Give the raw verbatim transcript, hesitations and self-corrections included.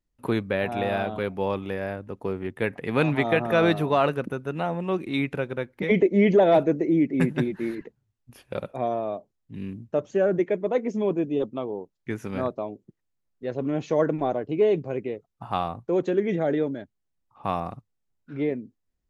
कोई बैट ले आया, कोई हाँ बॉल ले आया, तो कोई विकेट, हाँ इवन हाँ विकेट का भी हाँ। जुगाड़ करते थे ना हम लोग, ईंट रख रख के। ईट ईट लगाते थे, ईट ईट ईट ईट। अच्छा। हाँ। हम्म। सबसे ज्यादा दिक्कत पता है किसमें होती थी अपना को? मैं किसमें? बताऊं। जैसे हमने शॉट मारा ठीक है एक भर के, हाँ। तो वो चली गई झाड़ियों में हाँ। गेंद।